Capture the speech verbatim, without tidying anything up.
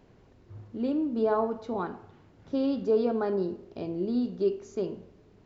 Lim Biow Chuan K Jayamani and Lee Gek Seng